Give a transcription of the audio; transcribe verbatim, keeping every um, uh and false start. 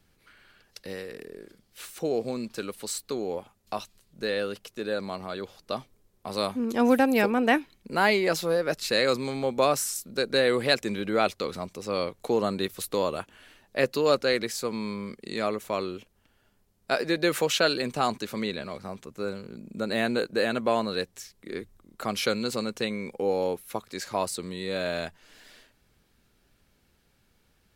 eh, få hun til å forstå at det er riktig det man har gjort da. Altså, og hvordan gjør man det? Nei, altså, jeg vet ikke. Altså, man må bare, det, det er jo helt individuelt også, sant? Altså, hvordan de forstår det. Jeg tror at jeg liksom, i alle fall... Det, det er jo forskjell internt i familien også, sant? At det, den ene, det ene barnet ditt kan skjønne sånne ting og faktisk ha så mye